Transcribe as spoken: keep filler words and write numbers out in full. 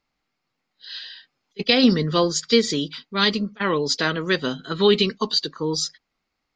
The game involves Dizzy riding barrels down a river, avoiding obstacles.